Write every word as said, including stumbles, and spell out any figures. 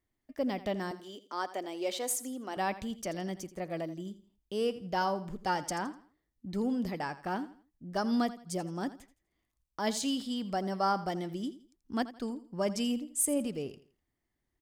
ಸಹಾಯಕ ನಟನಾಗಿ ಆತನ ಯಶಸ್ವಿ ಮರಾಠಿ ಚಲನಚಿತ್ರಗಳಲ್ಲಿ ಏಕ್ ಡಾವ್ ಭುತಾಚಾ, ಧೂಮ್ ಧಡಾಕಾ, ಗಮ್ಮತ್ ಜಮ್ಮತ್, ಅಶೀ ಹೀ ಬನವಾ ಬನವಿ ಮತ್ತು ವಜೀರ್ ಸೇರಿವೆ.